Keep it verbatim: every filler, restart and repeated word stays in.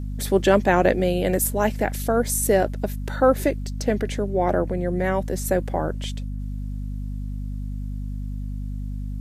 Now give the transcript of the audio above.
will jump out at me, and it's like that first sip of perfect temperature water when your mouth is so parched.